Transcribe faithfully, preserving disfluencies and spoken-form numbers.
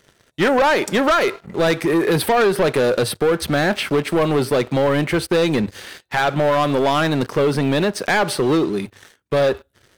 You're right. You're right. Like, as far as like a, a sports match, which one was like more interesting and had more on the line in the closing minutes? Absolutely. But